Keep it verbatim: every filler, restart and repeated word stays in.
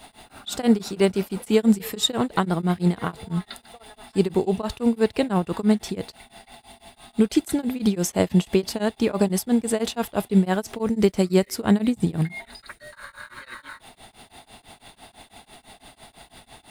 Ständig identifizieren sie Fische und andere marine Arten. Jede Beobachtung wird genau dokumentiert. Notizen und Videos helfen später, die Organismengesellschaft auf dem Meeresboden detailliert zu analysieren.